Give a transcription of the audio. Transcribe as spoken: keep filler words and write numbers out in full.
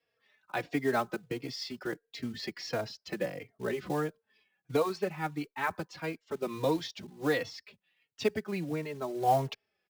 I figured out the biggest secret to success today. Ready for it? Those that have the appetite for the most risk typically win in the long term.